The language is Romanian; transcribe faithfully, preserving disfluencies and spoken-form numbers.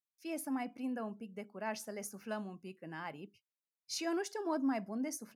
fie să mai prindă un pic de curaj să le suflăm un pic în aripi. Și eu nu știu mod mai bun de suflat